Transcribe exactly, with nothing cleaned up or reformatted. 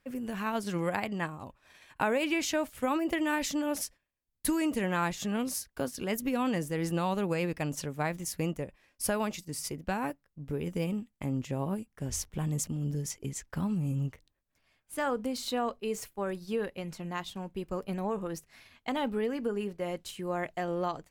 in the house right now. A radio show from internationals to internationals, because let's be honest, there is no other way we can survive this winter. So I want you to sit back, breathe in, enjoy, because Planes Mundus is coming. So this show is for you, international people in Aarhus, and I really believe that you are a lot.